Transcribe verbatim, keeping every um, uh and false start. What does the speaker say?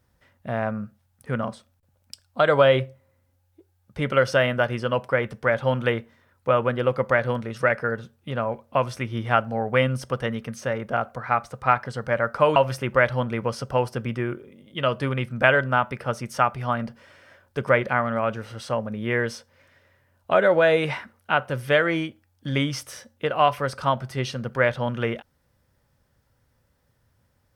Um, who knows? Either way, people are saying that he's an upgrade to Brett Hundley. Well, when you look at Brett Hundley's record, you know, obviously he had more wins, but then you can say that perhaps the Packers are better coached. Obviously, Brett Hundley was supposed to be do, you know, doing even better than that because he'd sat behind the great Aaron Rodgers for so many years. Either way, at the very least, it offers competition to Brett Hundley.